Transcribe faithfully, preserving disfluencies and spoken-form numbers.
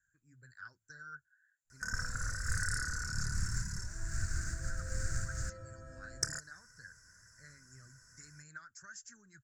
you've been out there, you know, question, you know, why have you been out there? And, you know, they may not trust you when you